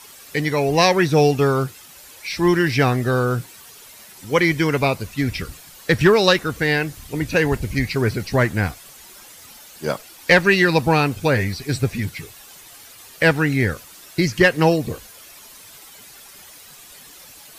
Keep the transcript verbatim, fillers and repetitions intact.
and you go, well, Lowry's older, Schroeder's younger. What are you doing about the future? If you're a Laker fan, let me tell you what the future is. It's right now. Yeah. Every year LeBron plays is the future. Every year. He's getting older.